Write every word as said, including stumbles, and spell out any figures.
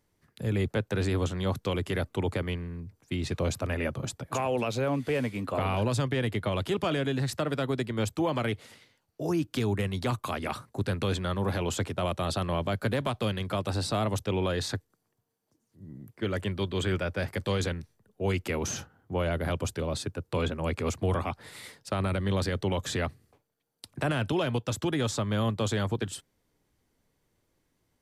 Eli Petteri Sihvosen johto oli kirjattu lukemin viisitoista neljätoista. Kaula se on pienikin kaula. Kaula se on pienikin kaula. Kilpailijoiden lisäksi tarvitaan kuitenkin myös tuomari, oikeuden jakaja, kuten toisinaan urheilussakin tavataan sanoa. Vaikka debatoinnin kaltaisessa arvostelulajissa kylläkin tuntuu siltä, että ehkä toisen oikeus voi aika helposti olla sitten toisen oikeusmurha. Saa nähdä millaisia tuloksia tänään tulee, mutta studiossamme on tosiaan Footage